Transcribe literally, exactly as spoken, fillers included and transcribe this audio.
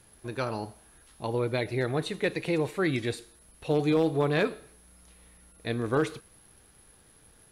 the gunnel all the way back to here. And once you've got the cable free, you just pull the old one out and reverse the